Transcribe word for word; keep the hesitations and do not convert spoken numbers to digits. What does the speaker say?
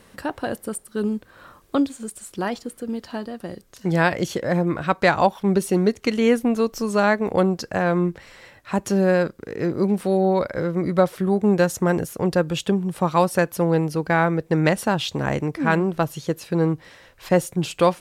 Körper ist das drin und es ist das leichteste Metall der Welt. Ja, ich ähm, habe ja auch ein bisschen mitgelesen sozusagen und ähm, hatte irgendwo ähm, überflogen, dass man es unter bestimmten Voraussetzungen sogar mit einem Messer schneiden kann, mhm. was ich jetzt für einen festen Stoff